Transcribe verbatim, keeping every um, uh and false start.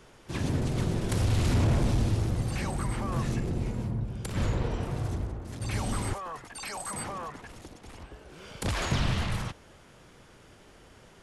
Kill confirmed. Kill confirmed. Kill confirmed.